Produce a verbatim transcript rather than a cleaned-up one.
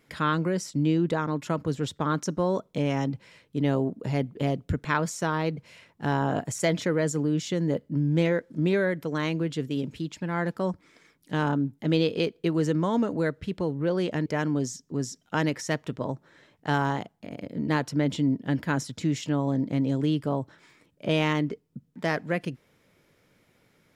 Congress knew Donald Trump was responsible and, you know, had had proposed uh, a censure resolution that mir- mirrored the language of the impeachment article. Um, I mean, it, it it was a moment where people really undone was was unacceptable, uh, not to mention unconstitutional and, and illegal, and that recognition.